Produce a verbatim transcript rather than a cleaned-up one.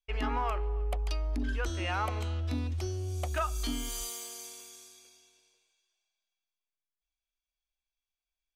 Mi amor, yo te amo. Go.